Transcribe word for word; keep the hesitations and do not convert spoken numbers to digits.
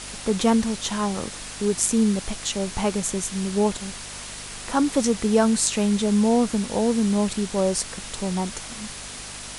The gentle child, who had seen the picture of Pegasus in the water, comforted the young stranger more than all the naughty boys could torment him.